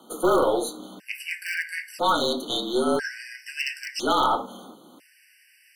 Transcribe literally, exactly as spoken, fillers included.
girls, client and your job